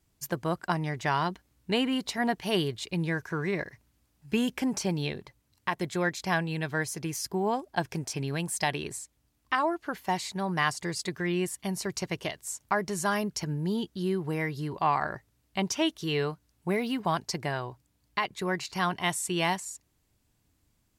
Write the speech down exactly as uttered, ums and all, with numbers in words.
the book on your job, maybe turn a page in your career. Be continued at the Georgetown University School of Continuing Studies. Our professional master's degrees and certificates are designed to meet you where you are and take you where you want to go. At Georgetown S C S,